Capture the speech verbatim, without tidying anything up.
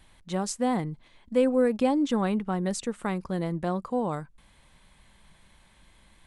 Just then, they were again joined by Mister Franklin and Belcour.